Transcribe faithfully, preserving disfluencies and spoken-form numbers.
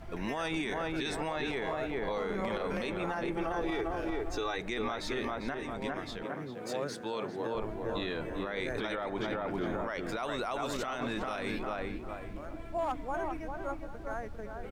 one year, one year, just one year, one year, or you know, maybe not even a whole year, to like get my shit, not even get my shit right, to explore the world. Yeah, right. Figure like, out what you got, what you right. Because I was, I was trying to like, like. Well, why did we get through up with the guy?